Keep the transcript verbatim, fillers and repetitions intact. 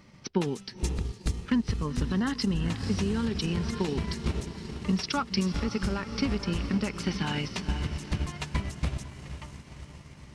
Sport. Principles of anatomy and physiology in sport. Instructing physical activity and exercise.